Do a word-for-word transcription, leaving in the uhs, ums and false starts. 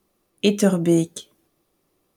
Etterbeek